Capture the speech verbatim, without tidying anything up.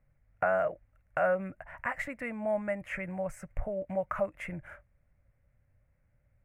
uh, um, actually doing more mentoring, more support, more coaching